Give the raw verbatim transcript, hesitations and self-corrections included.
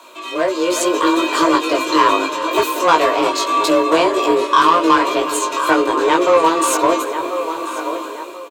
We're using our collective power, the Flutter Edge, to win in our markets from the number one sports